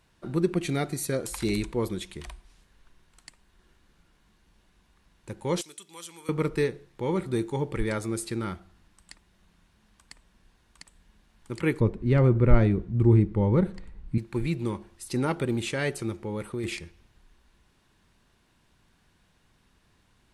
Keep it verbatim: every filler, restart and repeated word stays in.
буде починатися з цієї позначки. Також ми тут можемо вибрати поверх, до якого прив'язана стіна. Наприклад, я вибираю другий поверх, відповідно, стіна переміщається на поверх вище.